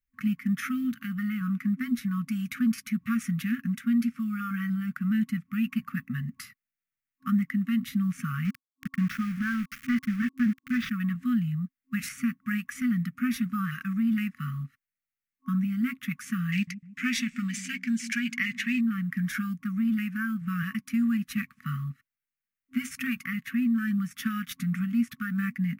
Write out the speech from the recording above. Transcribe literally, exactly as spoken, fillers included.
Clear controlled overlay on conventional D twenty-two passenger and twenty-four R L locomotive brake equipment. On the conventional side, the control valve set a reference pressure in a volume, which set brake cylinder pressure via a relay valve. On the electric side, pressure from a second straight air trainline controlled the relay valve via a two-way check valve. This straight air trainline was charged and released by magnet